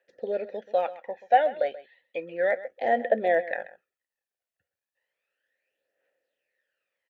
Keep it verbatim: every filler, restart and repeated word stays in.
political thought profoundly in Europe and America.